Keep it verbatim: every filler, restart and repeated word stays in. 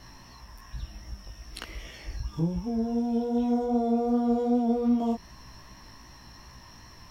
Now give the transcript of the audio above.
Om